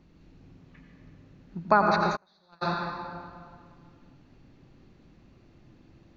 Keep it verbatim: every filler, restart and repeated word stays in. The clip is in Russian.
Бабушка сошла.